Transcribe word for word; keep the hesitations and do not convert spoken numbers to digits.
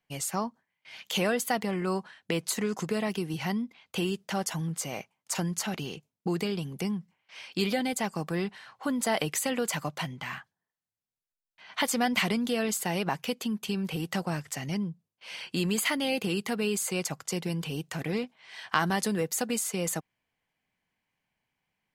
에서 계열사별로 매출을 구별하기 위한 데이터 정제, 전처리, 모델링 등 일련의 작업을 혼자 엑셀로 작업한다. 하지만 다른 계열사의 마케팅팀 데이터 과학자는 이미 사내의 데이터베이스에 적재된 데이터를 아마존 웹서비스에서